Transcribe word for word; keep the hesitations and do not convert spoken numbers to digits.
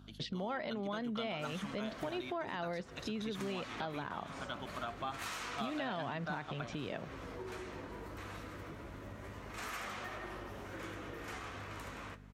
more in one day than twenty-four hours feasibly allows. You know I'm talking to you.